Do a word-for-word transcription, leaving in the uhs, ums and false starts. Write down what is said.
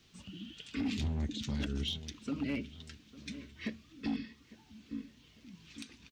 I don't like spiders. Someday.